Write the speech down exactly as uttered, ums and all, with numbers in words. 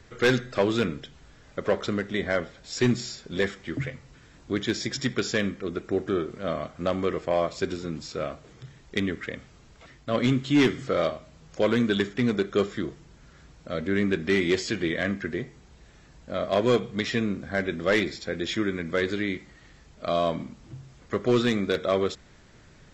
twelve thousand approximately have since left Ukraine, which is sixty percent of the total uh, number of our citizens uh, in Ukraine. Now in Kiev, uh, following the lifting of the curfew uh, during the day yesterday and today, uh, our mission had advised, had issued an advisory um, proposing that our